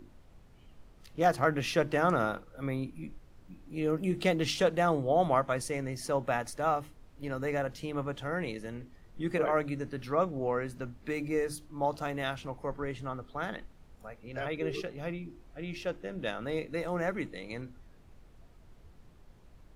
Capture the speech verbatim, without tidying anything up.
Yeah, it's hard to shut down a. I mean, you, you know, you can't just shut down Walmart by saying they sell bad stuff. You know, they got a team of attorneys, and you could right. argue that the drug war is the biggest multinational corporation on the planet. Like, you know, Absolutely. how are you gonna shut? How do you how do you shut them down? They they own everything, and